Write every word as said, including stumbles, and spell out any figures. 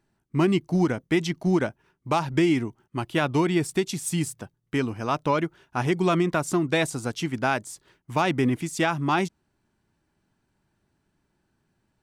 manicura, pedicura, barbeiro, maquiador e esteticista. Pelo relatório, a regulamentação dessas atividades vai beneficiar mais